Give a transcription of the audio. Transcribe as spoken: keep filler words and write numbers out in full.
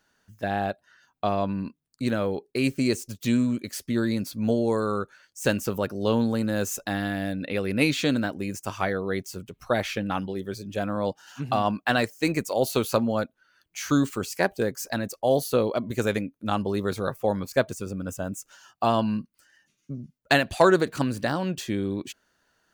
that, um, you know, atheists do experience more sense of like loneliness and alienation, and that leads to higher rates of depression, non-believers in general. Mm-hmm. Um, and I think it's also somewhat true for skeptics, and it's also because I think non-believers are a form of skepticism in a sense. Um, and part of it comes down to